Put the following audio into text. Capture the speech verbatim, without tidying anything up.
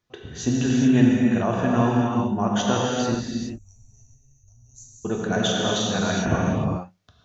Sindelfingen, Grafenau und Markstadt sind oder Kreisstraßen erreichbar.